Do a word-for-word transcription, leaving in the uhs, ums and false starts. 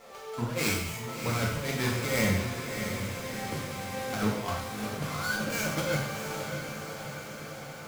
Hey, when I play this game, I don't want